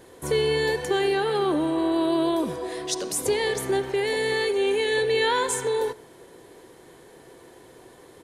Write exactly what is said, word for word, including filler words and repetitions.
Цвет твое, чтоб с дерзновением я смог.